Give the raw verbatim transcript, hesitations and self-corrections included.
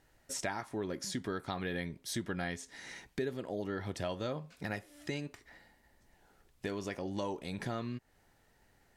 Staff were like super accommodating, super nice. Bit of an older hotel though, and I think there was like a low income